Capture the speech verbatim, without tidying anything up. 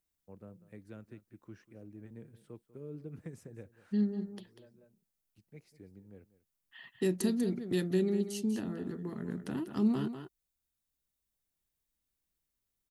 Oradan egzantrik bir kuş geldi beni soktu öldüm mesela. Hı hı. O yüzden gitmek istiyorum bilmiyorum. Ya tabii ya benim için de öyle bu arada ama